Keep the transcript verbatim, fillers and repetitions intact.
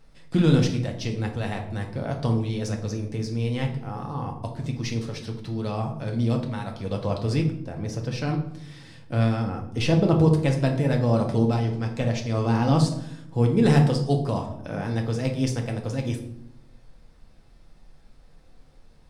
Különös kitettségnek lehetnek tanulni ezek az intézmények a, a kritikus infrastruktúra miatt, már aki oda tartozik, természetesen. És ebben a podcastben tényleg arra próbáljuk megkeresni a választ, hogy mi lehet az oka ennek az egésznek, ennek az egész